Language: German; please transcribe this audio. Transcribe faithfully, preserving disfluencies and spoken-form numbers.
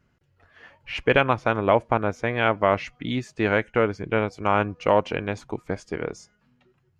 Später nach seiner Laufbahn als Sänger war Spies Direktor des internationalen George Enescu Festivals.